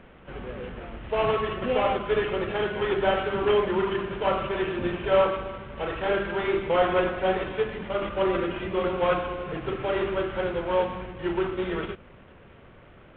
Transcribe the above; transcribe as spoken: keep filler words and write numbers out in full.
Follow me from start to finish. On the count of three, back to the room. You're with me from start to finish in this show. On the count of three, my right ten is fifty times funnier than she goes one. It's the funniest right ten in the world. You're with me. You're